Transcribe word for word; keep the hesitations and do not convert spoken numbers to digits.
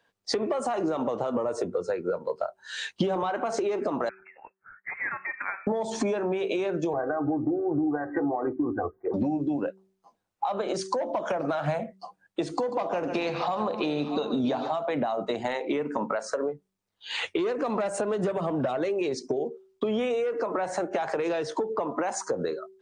Simple सा example था, बड़ा सिंपल सा एग्जांपल था कि हमारे पास एयर कंप्रेसर, एटमॉस्फेयर में एयर जो है ना वो दूर दूर ऐसे मॉलिक्यूल्स है उसके दूर दूर है। अब इसको पकड़ना है, इसको पकड़ के हम एक यहां पे डालते हैं एयर कंप्रेसर में। एयर कंप्रेसर में जब हम डालेंगे इसको तो ये एयर कंप्रेसर क्या करेगा, इसको कंप्रेस कर देगा।